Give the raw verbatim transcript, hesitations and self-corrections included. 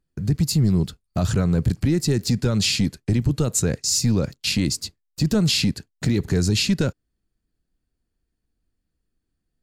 До пяти минут. Охранное предприятие «Титан-Щит». Репутация, сила, честь. «Титан-Щит». Крепкая защита